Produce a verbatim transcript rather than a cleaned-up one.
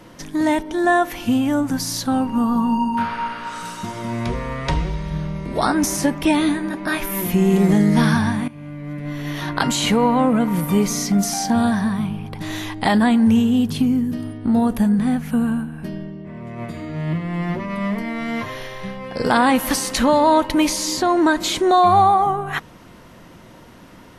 Let love heal the sorrow. Once again I feel alive. I'm sure of this inside, and I need you more than ever. Life has taught me so much more.